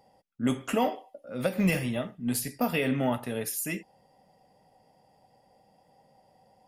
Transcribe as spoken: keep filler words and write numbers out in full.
Le clan wagnérien ne s'est pas réellement intéressé